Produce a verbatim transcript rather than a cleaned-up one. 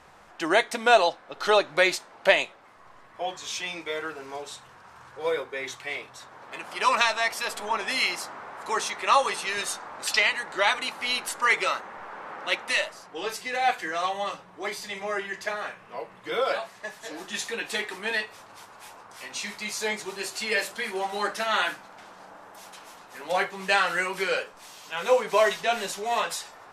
direct-to-metal acrylic-based paint. Holds the sheen better than most oil-based paints. And if you don't have access to one of these, of course you can always use a standard gravity-feed spray gun, like this. Well, let's get after it. I don't want to waste any more of your time. Oh, good. So we're just going to take a minute and shoot these things with this T S P one more time and wipe them down real good. Now, I know we've already done this once,